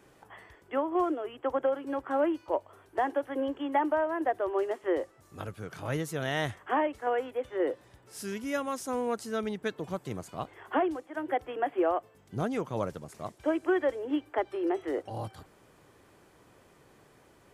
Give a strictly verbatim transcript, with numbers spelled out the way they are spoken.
情報のいいとこ取りの可愛い子、ダントツ人気ナンバーワンだと思います。マルプー可愛いですよね。はい、可愛いです。杉山さんはちなみにペットを飼っていますか？はい、もちろん飼っていますよ。何を飼われてますか？トイプードルにひき飼っています。あーた